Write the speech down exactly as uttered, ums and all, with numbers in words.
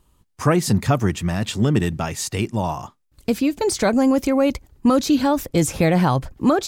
Price and coverage match limited by state law. If you've been struggling with your weight, Mochi Health is here to help. Mochi